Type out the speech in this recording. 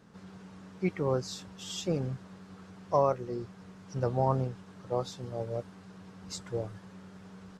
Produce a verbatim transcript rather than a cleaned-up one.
It was seen early in the morning crossing over eastward.